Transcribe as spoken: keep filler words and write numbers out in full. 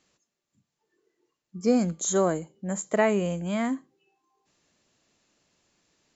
день джой настроение